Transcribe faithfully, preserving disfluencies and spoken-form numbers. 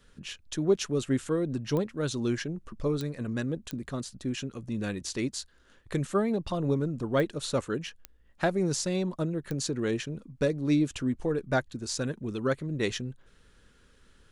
to which was referred the joint resolution proposing an amendment to the Constitution of the United States, conferring upon women the right of suffrage. Having the same under consideration, begged leave to report it back to the Senate with a recommendation